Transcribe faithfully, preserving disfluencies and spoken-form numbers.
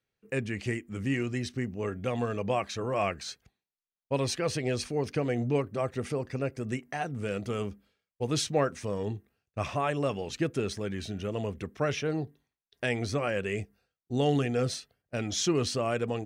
educate the view these people are dumber than a box of rocks. While discussing his forthcoming book, Doctor Phil connected the advent of, well, this smartphone to high levels, get this, ladies and gentlemen, of depression, anxiety, loneliness, and suicide among